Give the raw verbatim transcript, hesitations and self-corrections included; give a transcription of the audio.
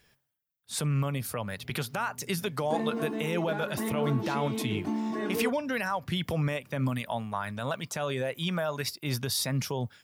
some money from it, because that is the gauntlet that Aweber are throwing down to you. If you're wondering how people make their money online, then let me tell you, their email list is the central